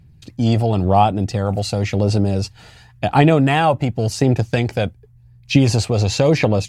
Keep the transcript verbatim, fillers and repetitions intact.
evil and rotten and terrible socialism is. I know now people seem to think that Jesus was a socialist